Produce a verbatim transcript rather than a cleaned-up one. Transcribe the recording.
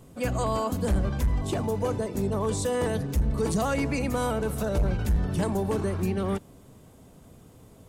یه آدم کم آورده این عاشق کجایی بی معرفت کم آورده این